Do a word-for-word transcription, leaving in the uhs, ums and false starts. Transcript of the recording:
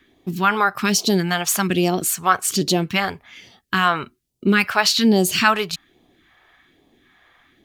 one more question, and then if somebody else wants to jump in. Um, my question is, how did you